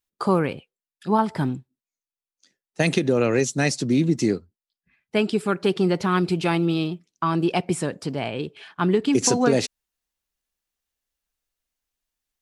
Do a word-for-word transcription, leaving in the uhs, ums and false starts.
Corey. Welcome. Thank you, Dolores. Nice to be with you. Thank you for taking the time to join me on the episode today. I'm looking it's forward. A pleasure.